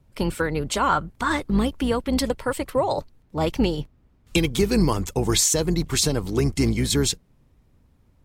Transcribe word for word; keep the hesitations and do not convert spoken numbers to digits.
Looking for a new job, but might be open to the perfect role, like me. In a given month, over seventy percent of LinkedIn users